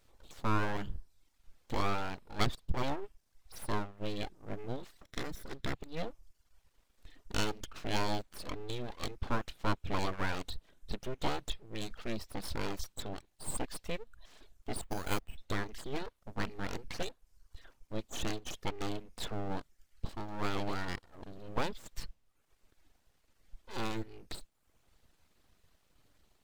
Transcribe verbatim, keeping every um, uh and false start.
for the left player. So we remove S and W and create a new input for player red. To do that, we increase the size to sixteen. This will add down here one more entry. We change the name to player left, and